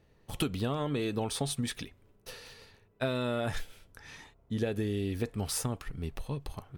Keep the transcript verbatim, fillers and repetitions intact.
porte bien, mais dans le sens musclé. Euh, il a des vêtements simples mais propres,